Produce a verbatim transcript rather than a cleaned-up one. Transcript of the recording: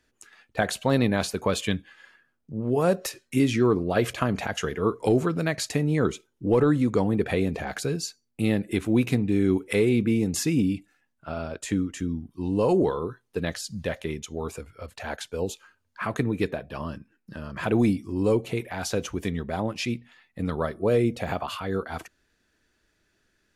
Tax Planning asked the question, what is your lifetime tax rate? Or over the next ten years, what are you going to pay in taxes? And if we can do A, B, and C uh, to, to lower the next decade's worth of, of tax bills, how can we get that done? Um, how do we locate assets within your balance sheet in the right way to have a higher after